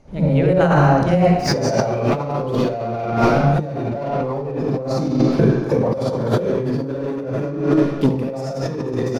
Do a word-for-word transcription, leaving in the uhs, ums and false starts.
อย่างนี้เวลาแยกกัน